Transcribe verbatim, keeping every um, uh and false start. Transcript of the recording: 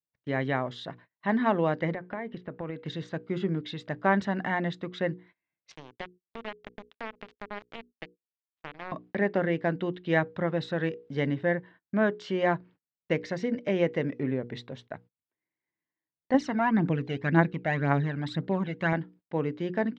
jaossa. Hän haluaa tehdä kaikista poliittisista kysymyksistä kansanäänestyksen. Retoriikan tutkija professori Jennifer Murcia Texasin A and M-yliopistosta. Tässä maailmanpolitiikan arkipäiväohjelmassa pohditaan politiikan